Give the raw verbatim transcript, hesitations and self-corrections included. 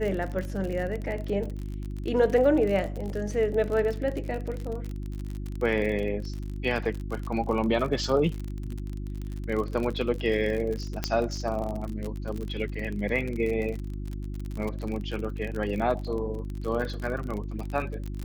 de la personalidad de cada quien y no tengo ni idea. Entonces, ¿me podrías platicar, por favor? Pues, fíjate, pues como colombiano que soy, me gusta mucho lo que es la salsa, me gusta mucho lo que es el merengue, me gusta mucho lo que es el vallenato, todos esos géneros me gustan bastante.